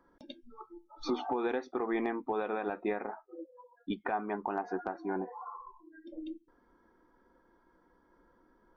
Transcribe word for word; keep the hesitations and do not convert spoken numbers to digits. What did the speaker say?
Sus poderes provienen poder de la tierra y cambian con las estaciones.